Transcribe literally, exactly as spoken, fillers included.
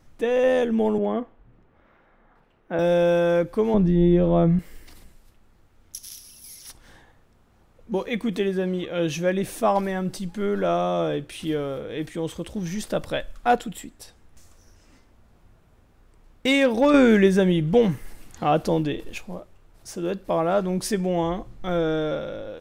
tellement loin. Euh, comment dire? Bon, écoutez les amis, euh, je vais aller farmer un petit peu là, et puis, euh, et puis on se retrouve juste après. À tout de suite. Heureux les amis. Bon, ah, attendez, je crois ça doit être par là, donc c'est bon, hein. Euh,